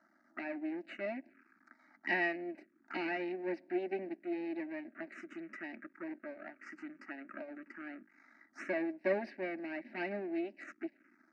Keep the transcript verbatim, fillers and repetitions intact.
by wheelchair, and I was breathing with the aid of an oxygen tank, a portable oxygen tank all the time. So those were my final weeks before